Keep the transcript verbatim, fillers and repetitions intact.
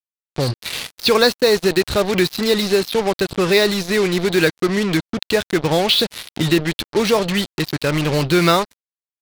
Sur l'A seize, des travaux de signalisation vont être réalisés au niveau de la commune de Coudekerque-Branche. Ils débutent aujourd'hui et se termineront demain.